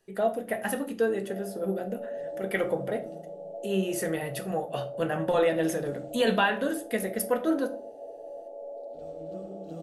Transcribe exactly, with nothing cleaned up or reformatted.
complicado porque hace poquito, de hecho, lo estuve jugando porque lo compré y se me ha hecho como oh, una embolia en el cerebro. Y el Baldur's, que sé que es por turnos,